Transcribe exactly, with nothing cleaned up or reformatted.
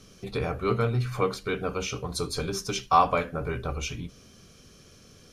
Hegte er bürgerlich-volksbildnerische und sozialistisch arbeiterbildnerische Ideen.